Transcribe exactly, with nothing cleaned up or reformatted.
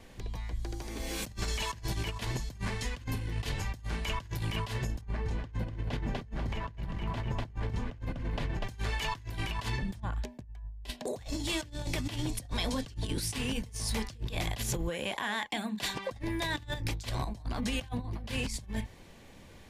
When you look at me, tell me what do you see? This is what you get, it's the way I am. When I look at you, I wanna be, I wanna be somebody.